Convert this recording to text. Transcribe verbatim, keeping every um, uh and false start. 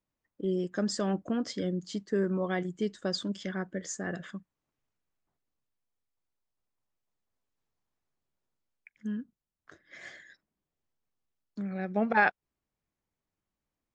Et comme c'est en conte, il y a une petite euh, moralité de toute façon qui rappelle ça à la fin. Mm. Voilà, bon bah